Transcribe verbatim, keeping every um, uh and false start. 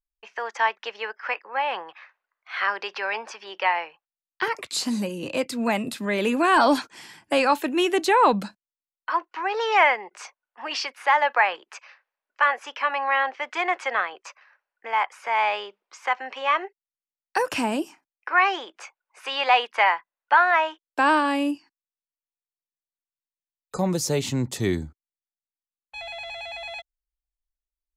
I thought I'd give you a quick ring. How did your interview go? Actually, it went really well. They offered me the job. Oh, brilliant! We should celebrate. Fancy coming round for dinner tonight? Let's say seven p m? Okay. Great. See you later. Bye. Bye. Conversation two.